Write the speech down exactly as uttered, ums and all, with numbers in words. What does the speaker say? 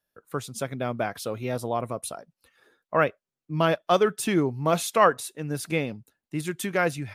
first and second down back. So he has a lot of upside. All right. My other two must starts in this game. These are two guys you